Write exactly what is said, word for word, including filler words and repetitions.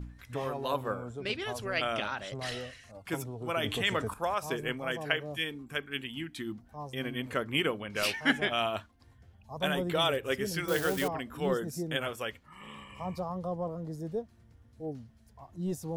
door lover. Maybe that's where I got it. Because when I came across it and when I typed in typed it into YouTube in an incognito window, uh, and I got it, like as soon as I heard the opening chords, and I was like,